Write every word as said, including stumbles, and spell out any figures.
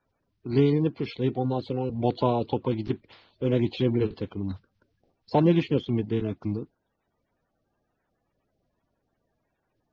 lane'ini pushlayıp ondan sonra bota, topa gidip öne geçirebilir takımını. Sen ne düşünüyorsun mid lane hakkında?